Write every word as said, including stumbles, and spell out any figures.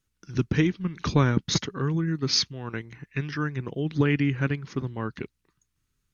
The pavement collapsed earlier this morning, injuring an old lady heading for the market.